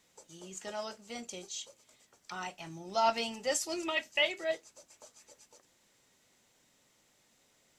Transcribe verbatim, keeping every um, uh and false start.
He's going to look vintage. I am loving this one's my favorite.